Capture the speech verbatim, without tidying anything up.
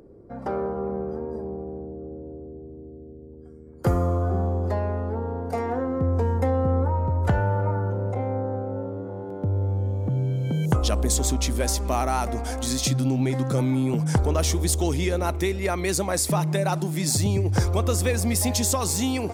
Já pensou se eu tivesse parado, desistido no meio do caminho? Quando a chuva escorria na telha e a mesa mais farta era a do vizinho. Quantas vezes me senti sozinho,